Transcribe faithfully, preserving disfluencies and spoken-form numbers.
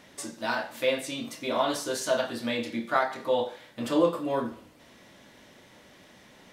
It's not fancy, to be honest. This setup is made to be practical and to look more